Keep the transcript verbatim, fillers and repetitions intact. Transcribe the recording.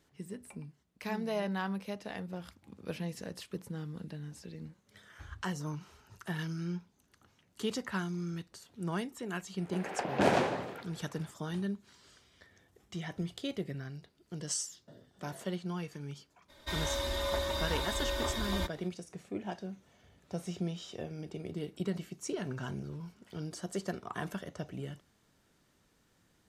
hier sitzen. Kam der Name Käthe einfach wahrscheinlich so als Spitzname und dann hast du den... Also, ähm, Käthe kam mit neunzehn, als ich in Denkzwang war. Und ich hatte eine Freundin, die hat mich Käthe genannt. Und das war völlig neu für mich. Und das war der erste Spitzname, bei dem ich das Gefühl hatte, dass ich mich äh, mit dem identifizieren kann. So. Und es hat sich dann einfach etabliert.